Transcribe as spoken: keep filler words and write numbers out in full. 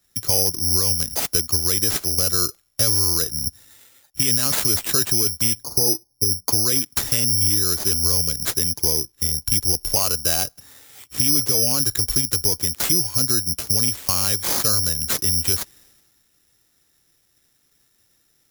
called Romans, the greatest letter ever written. He announced to his church it would be, quote, a great ten years in Romans, end quote, and people applauded that. He would go on to complete the book in two hundred twenty-five sermons in just